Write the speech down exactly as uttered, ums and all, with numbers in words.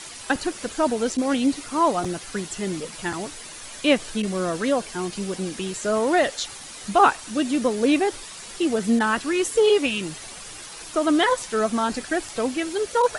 I took the trouble this morning to call on the pretended Count. If he were a real Count, he wouldn't be so rich. But, would you believe it? He was not receiving. So the master of Monte Cristo gives himself